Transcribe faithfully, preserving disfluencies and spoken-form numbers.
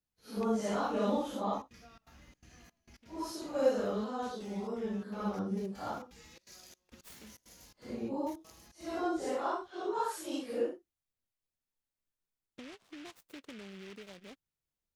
두 번째가 영어 수업. 포스코에서 영어 사가지고 오늘 그만 만드니까. 그리고 세 번째가 함박 스테이크. 함박 스테이크 너무 요리가 돼?